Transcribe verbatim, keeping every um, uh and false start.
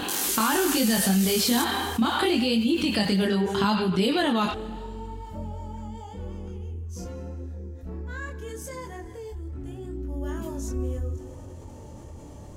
ಆರೋಗ್ಯದ ಸಂದೇಶ, ಮಕ್ಕಳಿಗೆ ನೀತಿ ಕಥೆಗಳು ಹಾಗೂ ದೇವರ ವಾಕ್ಯ